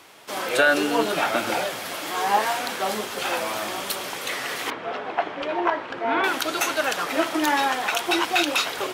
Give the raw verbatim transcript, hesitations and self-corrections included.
짠. 음, 꼬들꼬들하다. 그렇구나.